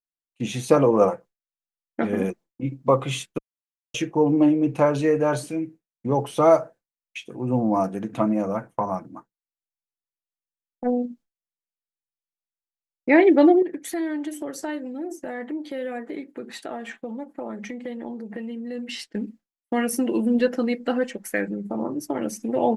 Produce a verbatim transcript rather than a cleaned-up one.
kişisel olarak Hı hı. e, ilk bakışta aşık olmayı mı tercih edersin yoksa işte uzun vadeli tanıyarak falan mı? Yani bana bunu üç sene önce sorsaydınız derdim ki herhalde ilk bakışta aşık olmak falan. Çünkü hani onu da deneyimlemiştim. Sonrasında uzunca tanıyıp daha çok sevdim falan. Sonrasında olmadı.